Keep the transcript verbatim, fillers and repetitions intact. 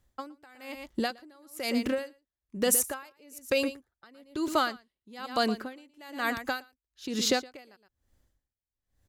ताणे, Lucknow central, the sky is pink आनी तुफान ह्या बंदखणींतल्या नाटकांत शीर्षक केलां.